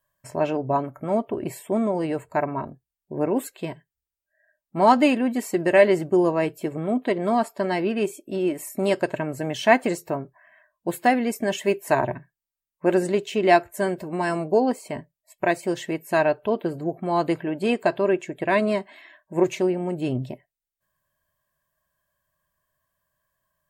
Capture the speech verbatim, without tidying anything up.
Сложил банкноту и сунул ее в карман. «Вы русские?» Молодые люди собирались было войти внутрь, но остановились и с некоторым замешательством уставились на швейцара. «Вы различили акцент в моем голосе?» – спросил швейцара тот из двух молодых людей, который чуть ранее вручил ему деньги.